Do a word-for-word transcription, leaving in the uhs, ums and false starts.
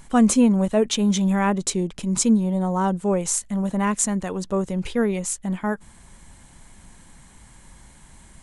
Fantine, without changing her attitude, continued in a loud voice and with an accent that was both imperious and heart.